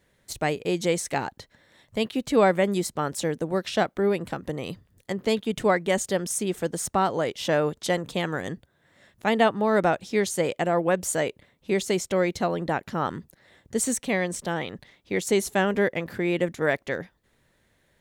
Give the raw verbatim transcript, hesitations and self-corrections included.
by A J Scott. Thank you to our venue sponsor, the Workshop Brewing Company. And thank you to our guest M C for the Spotlight Show, Jen Cameron. Find out more about Hearsay at our website, hearsay storytelling dot com. This is Karen Stein, Hearsay's founder and creative director.